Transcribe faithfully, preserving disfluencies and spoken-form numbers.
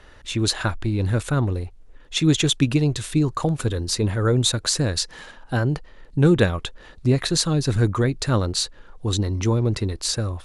She was happy in her family. She was just beginning to feel confidence in her own success, and, no doubt, the exercise of her great talents was an enjoyment in itself.